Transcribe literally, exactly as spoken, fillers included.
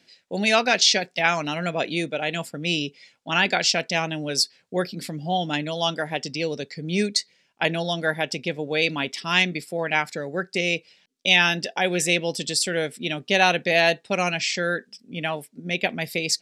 When we all got shut down, I don't know about you, but I know for me, when I got shut down and was working from home, I no longer had to deal with a commute. I no longer had to give away my time before and after a workday. And I was able to just sort of, you know, get out of bed, put on a shirt, you know, make up my face,